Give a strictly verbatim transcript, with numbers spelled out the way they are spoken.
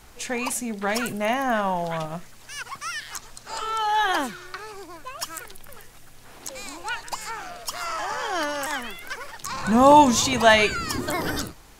Tracy right now. Ah. No, she like